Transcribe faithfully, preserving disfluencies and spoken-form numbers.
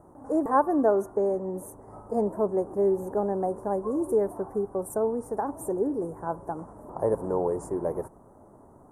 If having those bins in public loos is going to make life easier for people, so we should absolutely have them. I'd have no issue, like if